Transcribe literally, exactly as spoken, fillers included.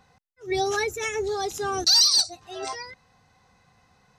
I didn't realize that until I saw the anchor.